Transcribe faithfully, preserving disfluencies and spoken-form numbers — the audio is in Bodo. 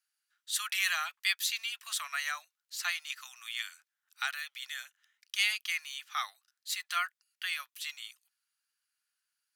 सुधीरआ पेप्सीनि फोसावनायाव शाइनीखौ नुयो आरो बिनो के केनि फाव सिद्धार्थ तैयबजीनि